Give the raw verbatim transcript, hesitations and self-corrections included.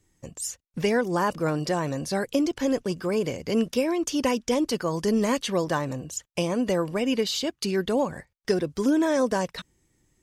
Their lab-grown diamonds are independently graded and guaranteed identical to natural diamonds, and they're ready to ship to your door. Go to Blue Nile dot com.